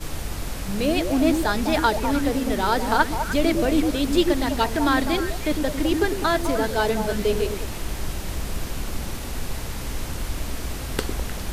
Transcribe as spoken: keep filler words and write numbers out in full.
में उ'नें सांझे आटोएं करी नराज हा जेह्ड़े बड़ी तेजी कन्नै कट्ट मारदे न ते तकरीबन हादसे दा कारण बनदे हे।